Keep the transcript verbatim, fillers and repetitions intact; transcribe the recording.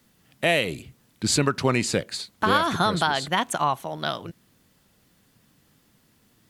A, December twenty-sixth. Ah, humbug. Christmas. That's awful. No.